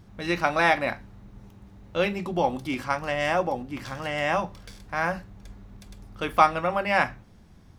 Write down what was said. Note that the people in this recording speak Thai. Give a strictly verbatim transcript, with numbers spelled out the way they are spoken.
ไม่ใช่ครั้งแรกเนี่ยเอ้ยนี่กูบอกมึงกี่ครั้งแล้วบอกมึงกี่ครั้งแล้วฮะเคยฟังกันบ้างมั้ยเนี่ย